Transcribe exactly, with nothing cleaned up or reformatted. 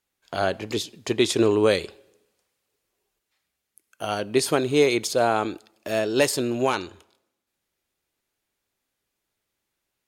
uh, trad- traditional way. Uh, this one here, it's um, uh, lesson one.